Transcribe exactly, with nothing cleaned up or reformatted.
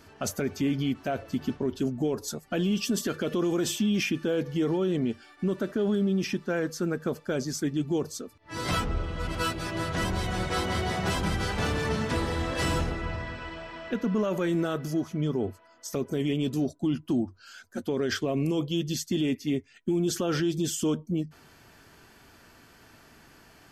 о стратегии и тактике против горцев, о личностях, которые в России считают героями, но таковыми не считаются на Кавказе среди горцев. Это была война двух миров, столкновение двух культур, которая шла многие десятилетия и унесла жизни сотни